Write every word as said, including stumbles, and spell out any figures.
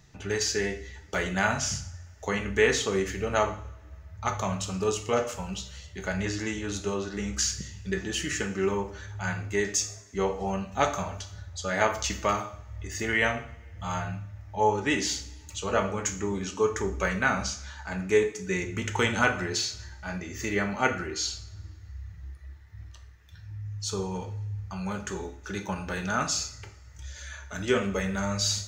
let's say Binance, Coinbase, or if you don't have accounts on those platforms, you can easily use those links in the description below and get your own account. So I have Chipper, Ethereum, and all this. So what I'm going to do is go to Binance and get the Bitcoin address and the Ethereum address. So I'm going to click on Binance, and here on Binance